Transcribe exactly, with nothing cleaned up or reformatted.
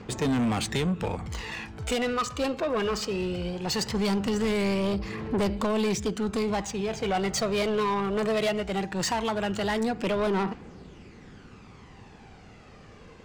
¿Tienen más tiempo? Tienen más tiempo, bueno, si los estudiantes de, de cole, instituto y bachiller, si lo han hecho bien, no, no deberían de tener que usarla durante el año, pero bueno,